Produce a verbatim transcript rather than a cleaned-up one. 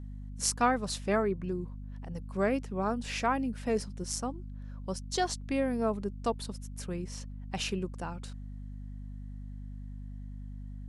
The sky was very blue, and the great round shining face of the sun was just peering over the tops of the trees as she looked out.